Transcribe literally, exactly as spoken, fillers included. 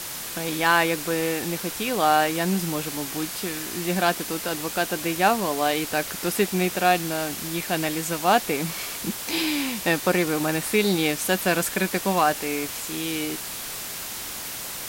Я якби не хотіла, я не зможу, мабуть, зіграти тут адвоката диявола і так досить нейтрально їх аналізувати. Пориви в мене сильні, все це розкритикувати, всі